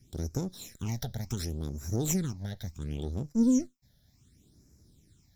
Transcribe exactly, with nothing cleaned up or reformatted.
Preto? Ale to preto, že mám hrozne rád mákať na dlho. Mhm.